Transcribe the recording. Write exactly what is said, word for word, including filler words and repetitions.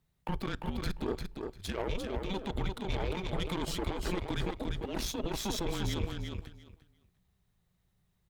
କୃତରେ କ୍ରୋଧିତ ଯେ ଆମ ଅଦାଲତ ଗୁଡ଼ିକ ମାମଲା ଗୁଡ଼ିକର ସମାଧାନ କରିବା ବର୍ଷ ବର୍ଷ ସମୟ ନିଅନ୍ତି।